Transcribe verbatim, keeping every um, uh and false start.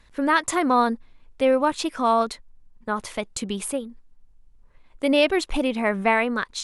From that time on, they were what she called not fit to be seen. The neighbours pitied her very much,